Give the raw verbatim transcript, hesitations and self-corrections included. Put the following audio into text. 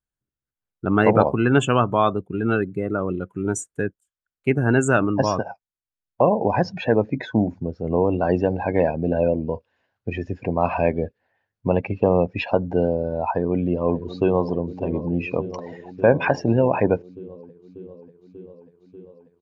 لمّا يبقى طبعًا. كلّنا شبه بعض، كلّنا رجالة والّا كلّنا ستات، كده هنزهق من حاسس بعض. آه، وحاسس مش هيبقى في كسوف مثلًا، اللي هو اللي عايز يعمل حاجة يعملها يالّا، مش هتفرق معاه حاجة، ما أنا كده، كده ما فيش حد هيقول لي أو يبُص لي نظرة ما تعجبنيش أو فاهم، حاسس إن هو هيبقى